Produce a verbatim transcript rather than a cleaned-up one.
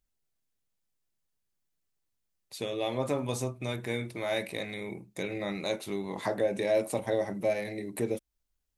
ان شاء الله. عامة انبسطت ان انا اتكلمت معاك يعني، واتكلمنا عن الاكل وحاجة دي اكتر حاجة بحبها يعني وكده.